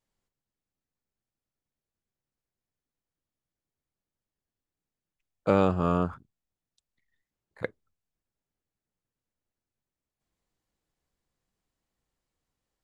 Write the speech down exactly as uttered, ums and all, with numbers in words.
Aham. Ca-